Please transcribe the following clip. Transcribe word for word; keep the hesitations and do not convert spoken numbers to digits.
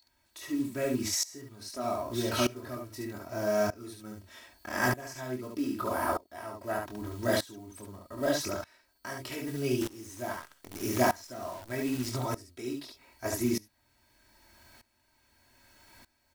two very similar styles. Yeah, Cobra sure. Covington, uh, Usman, and that's how he got beat. He got out, out grappled and wrestled from a, a wrestler. And Kevin Lee is that, is that style. Maybe he's not as big as these.